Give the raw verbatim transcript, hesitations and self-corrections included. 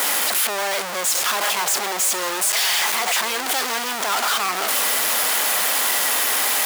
for this podcast mini-series at triumphant learning dot com.